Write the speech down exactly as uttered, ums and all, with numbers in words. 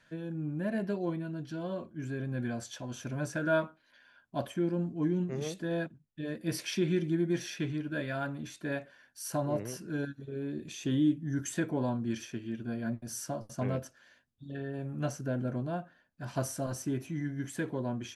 Eee, nerede oynanacağı üzerine biraz çalışır. Mesela, atıyorum oyun, Hı hı. işte, eee, Eskişehir gibi bir şehirde, yani, işte, Hı sanat, hı. eee, şeyi yüksek olan bir şehirde, yani, sa Evet. sanat, eee, nasıl derler ona, hassasiyeti yü yüksek olan bir